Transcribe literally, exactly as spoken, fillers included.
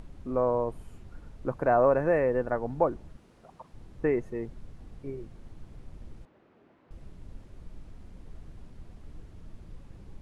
los, los creadores de, de Dragon Ball. Sí, sí. Y